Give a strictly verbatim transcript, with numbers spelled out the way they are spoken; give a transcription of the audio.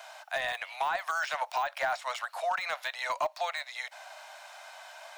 And my version of a podcast was recording a video, uploading to YouTube.